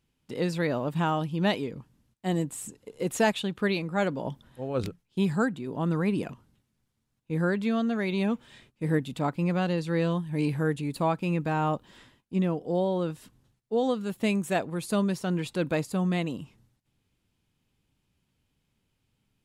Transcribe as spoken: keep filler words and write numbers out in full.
Israel of how he met you. And it's it's actually pretty incredible. What was it? He heard you on the radio. He heard you on the radio. He heard you talking about Israel. He heard you talking about, you know, all of all of the things that were so misunderstood by so many.